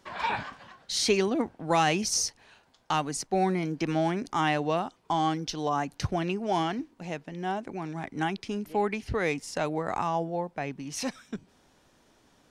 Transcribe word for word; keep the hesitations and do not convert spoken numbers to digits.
Sheila Rice. I was born in Des Moines, Iowa on July twenty-first. We have another one, right, nineteen forty-three, so we're all war babies.